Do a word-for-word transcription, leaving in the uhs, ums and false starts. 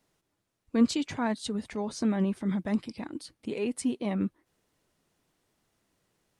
When she tried to withdraw some money from her bank account, the A T M